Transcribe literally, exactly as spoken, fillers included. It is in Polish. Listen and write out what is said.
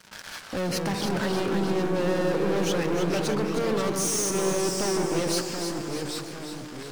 w takim, a nie innym ułożeniu. Dlaczego północ, południe, wschód?